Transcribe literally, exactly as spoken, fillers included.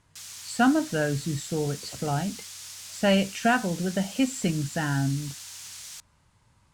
Some of those who saw its flight say it travelled with a hissing sound.